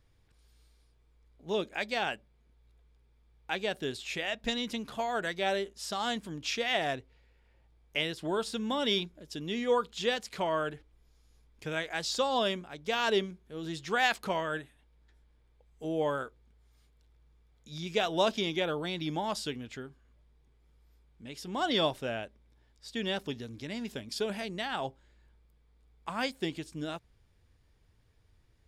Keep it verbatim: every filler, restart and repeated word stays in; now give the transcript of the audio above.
Look, I got I got this Chad Pennington card. I got it signed from Chad, and it's worth some money. It's a New York Jets card because I, I saw him. I got him. It was his draft card. Or you got lucky and got a Randy Moss signature. Make some money off that. Student athlete doesn't get anything. So, hey, now I think it's enough.